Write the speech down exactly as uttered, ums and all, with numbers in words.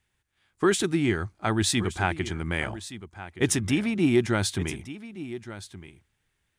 First of the year, I receive a package in the mail. It's a D V D addressed to me.